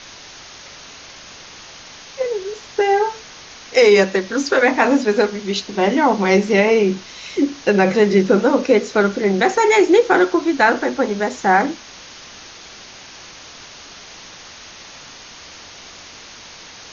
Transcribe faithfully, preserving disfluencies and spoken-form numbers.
Meu Deus do céu. Ei, até pro supermercado às vezes eu me visto melhor, mas e aí? Eu não acredito, não, que eles foram pro aniversário. Aliás, nem foram convidados para ir pro aniversário.